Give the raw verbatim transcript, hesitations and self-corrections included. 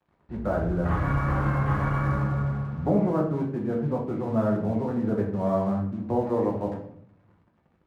Principal. Bonjour à tous et bienvenue dans ce journal. Bonjour Elisabeth Noir. Bonjour Jean-François.